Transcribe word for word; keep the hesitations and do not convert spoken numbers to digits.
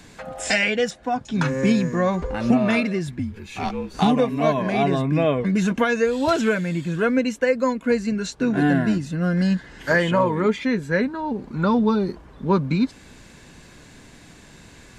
Hey, this fucking beat, bro. Who made this beat? I, Who I the fuck know. made I this beat? Know. I'd be surprised if it was Remedy, because Remedy stay going crazy in the stew with the beats, you know what I mean? Hey, no, real shit. They know know what what beats